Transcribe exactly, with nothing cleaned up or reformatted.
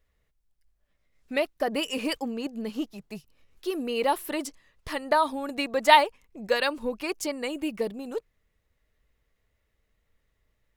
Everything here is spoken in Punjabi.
ਮੈਂ ਕਦੇ ਇਹ ਉਮੀਦ ਨਹੀਂ ਕੀਤੀ ਕੀ ਮੇਰਾ ਫਰਿੱਜ ਠੰਡਾ ਹੋਣ ਦੀ ਬਜਾਏ ਗਰਮ ਹੋ ਕੇ ਚੇਨੱਈ ਦੀ ਗਰਮੀ ਨੂੰ ਝੱਲੇਗਾ!